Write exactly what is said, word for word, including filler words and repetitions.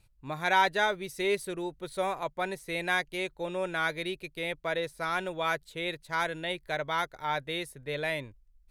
महाराजा विशेष रूपसँ अपन सेनाके कोनो नागरिककेँ परेसान वा छेड़छाड़ नहि करबाक आदेश देलनि।